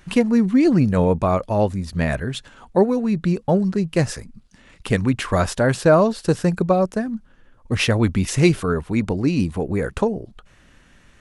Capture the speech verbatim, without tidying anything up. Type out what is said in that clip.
Can we really know about all these matters, or will we be only guessing? Can we trust ourselves to think about them, or shall we be safer if we believe what we are told?